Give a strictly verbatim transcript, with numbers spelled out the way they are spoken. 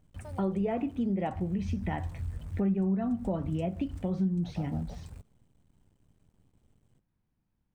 El diari tindrà publicitat, però hi haurà un codi ètic pels anunciants.